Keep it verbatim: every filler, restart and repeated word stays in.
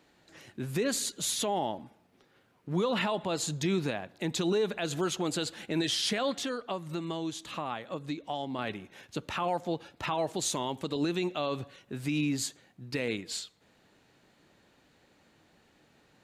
This psalm will help us do that and to live, as verse one says, in the shelter of the Most High, of the Almighty. It's a powerful, powerful psalm for the living of these days.